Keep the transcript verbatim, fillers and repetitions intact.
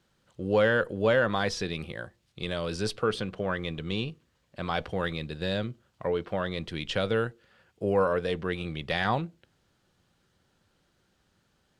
Where where am I sitting here? You know, is this person pouring into me? Am I pouring into them? Are we pouring into each other? Or are they bringing me down?